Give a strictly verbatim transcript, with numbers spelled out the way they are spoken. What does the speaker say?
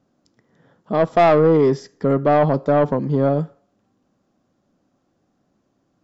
how far away is Kerbau Hotel from here